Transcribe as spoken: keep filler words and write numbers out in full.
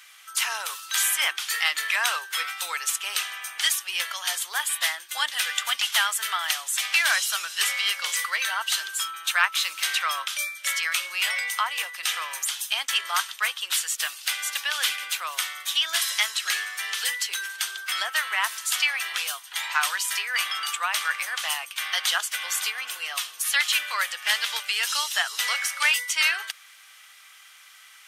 Tow, sip, and go with Ford Escape. This vehicle has less than one hundred twenty thousand miles. Here are some of this vehicle's great options: traction control, steering wheel audio controls, anti-lock braking system, stability control, keyless entry, Bluetooth, leather-wrapped steering wheel, power steering, driver airbag, adjustable steering wheel. Searching for a dependable vehicle that looks great too?